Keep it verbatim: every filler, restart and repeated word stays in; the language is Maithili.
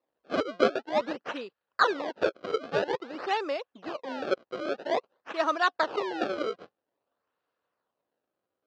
ठीक विषय में जो से हमरा पसंद